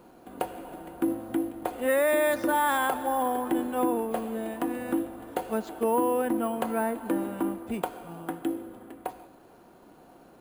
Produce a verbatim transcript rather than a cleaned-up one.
Yes, I want to know, yeah, what's going on right now, people.